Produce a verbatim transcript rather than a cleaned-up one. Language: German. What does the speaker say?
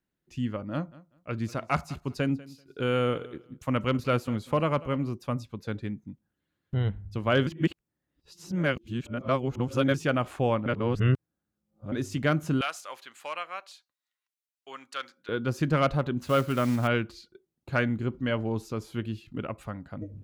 aktiver, ne? Also die achtzig Prozent äh, von der Bremsleistung ist Vorderradbremse, zwanzig Prozent hinten. Hm. So, weil mich mehr dann ist ja nach vorne los. Hm. Dann ist die ganze Last auf dem Vorderrad und dann, das Hinterrad hat im Zweifel dann halt keinen Grip mehr, wo es das wirklich mit abfangen kann.